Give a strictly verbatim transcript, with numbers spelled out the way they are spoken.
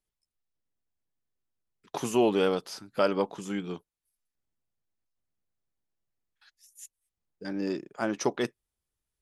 Kuzu oluyor, evet. Galiba kuzuydu. Yani hani çok et